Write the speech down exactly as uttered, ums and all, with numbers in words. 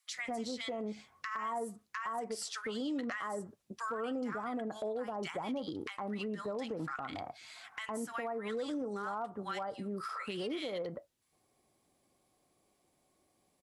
transition, transition as, as, as extreme as burning down an old identity and rebuilding from it. And, and so, so I really loved what you created